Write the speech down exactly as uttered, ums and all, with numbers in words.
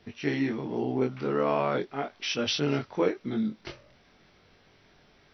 achievable with the right access and equipment.